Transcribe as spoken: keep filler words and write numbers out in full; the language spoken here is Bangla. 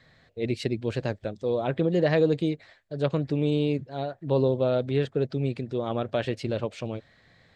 এদিক সেদিক বসে থাকতাম। তো আলটিমেটলি দেখা গেল কি, যখন তুমি আহ, বলো বা বিশেষ করে তুমি কিন্তু আমার পাশে ছিলা সব সময়।